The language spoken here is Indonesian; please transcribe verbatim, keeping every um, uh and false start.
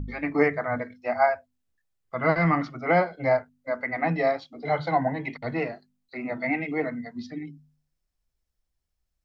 misalnya gue karena ada kerjaan, padahal emang sebetulnya nggak nggak pengen aja, sebetulnya harusnya ngomongnya gitu aja ya, kayak nggak pengen nih gue lagi nggak bisa nih.